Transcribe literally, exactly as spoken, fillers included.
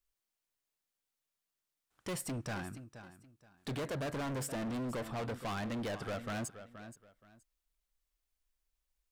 Testing time. To get a better understanding of how to find and get reference